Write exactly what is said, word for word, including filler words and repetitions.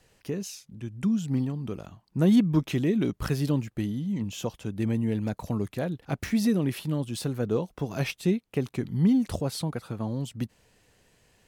caisse de douze millions de dollars. Nayib Bukele, le président du pays, une sorte d'Emmanuel Macron local, a puisé dans les finances du Salvador pour acheter quelques mille trois cent quatre-vingt-onze bitcoins.